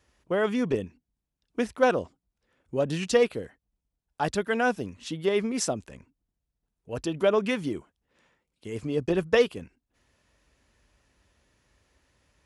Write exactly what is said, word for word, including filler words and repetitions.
Where have you been? With Gretel. What did you take her? I took her nothing. She gave me something. What did Gretel give you? Gave me a bit of bacon.